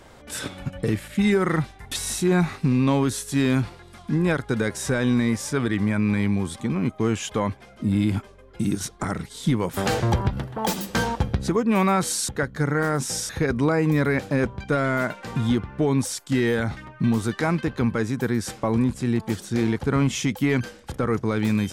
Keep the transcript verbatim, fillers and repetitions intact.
Эфир. Все новости неортодоксальной современной музыки. Ну и кое-что и из архивов. Сегодня у нас как раз хедлайнеры — это японские музыканты, композиторы, исполнители, певцы, электронщики второй половины